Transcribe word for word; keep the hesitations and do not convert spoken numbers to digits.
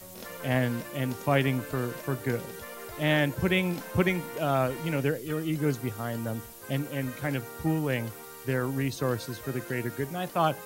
and and fighting for, for good, and putting putting uh, you know their, their egos behind them, and, and kind of pooling their resources for the greater good. And I thought,